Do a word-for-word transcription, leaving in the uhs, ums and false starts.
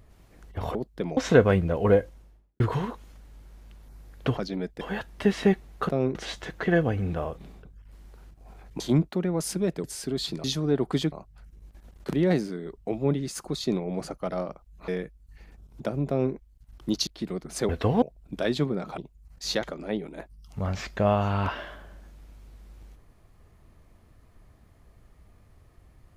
や掘ってもどうすればいいんだ俺。動くど初めてどうやって生活してくればいいんだ。筋トレは全てするしな。地上でろくじゅう、とりあえず重り少しの重さからでだんだんにキロで背負っても大丈夫な感じしやかないよね。マジかー。